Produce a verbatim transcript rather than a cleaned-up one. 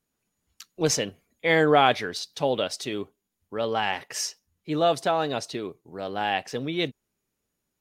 Listen, Aaron Rodgers told us to relax. He loves telling us to relax. And we had